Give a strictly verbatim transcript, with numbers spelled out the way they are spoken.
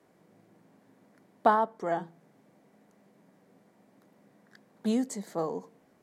Barbara, beautiful.